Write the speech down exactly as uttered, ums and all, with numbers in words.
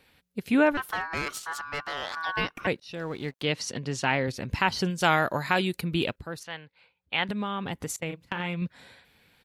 If you ever not quite sure what your gifts and desires and passions are, or how you can be a person and a mom at the same time,